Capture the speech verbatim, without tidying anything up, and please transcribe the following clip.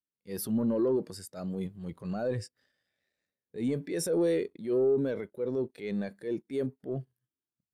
Eh, su monólogo pues está muy, muy con madres. De ahí empieza, güey. Yo me recuerdo que en aquel tiempo